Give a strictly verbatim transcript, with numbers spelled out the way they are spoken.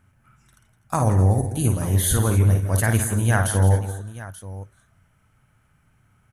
奥罗利维是位于美国加利福尼亚州